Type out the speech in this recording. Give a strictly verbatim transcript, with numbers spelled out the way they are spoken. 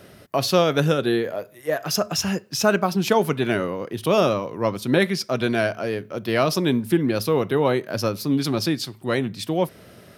Og så, hvad hedder det, og, ja, og, så, og så, så er det bare sådan sjovt, for den er jo instrueret af Robert Zemeckis, og, den er, og det er også sådan en film, jeg så, og det var altså sådan ligesom at se, som skulle være en af de store